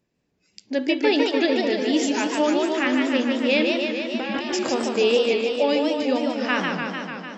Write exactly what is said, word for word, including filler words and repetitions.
The people included in the list are Tony Tan Keng Yam, Babs Conde, and Oei Tiong Ham.